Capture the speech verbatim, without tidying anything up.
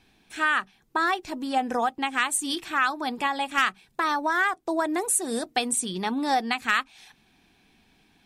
ค่ะป้ายทะเบียนรถนะคะสีขาวเหมือนกันเลยค่ะแต่ว่าตัวหนังสือเป็นสีน้ำเงินนะคะ